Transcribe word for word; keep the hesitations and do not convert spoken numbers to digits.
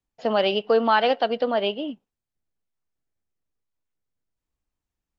से मरेगी? कोई मारेगा तभी तो मरेगी।